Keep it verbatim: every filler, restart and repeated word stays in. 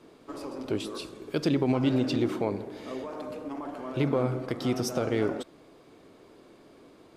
То есть это либо мобильный телефон, либо какие-то старые